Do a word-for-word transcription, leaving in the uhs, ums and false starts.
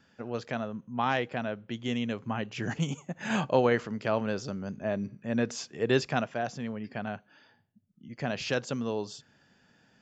It was kind of my kind of beginning of my journey away from Calvinism, and and and it's it is kind of fascinating when you kind of you kind of shed some of those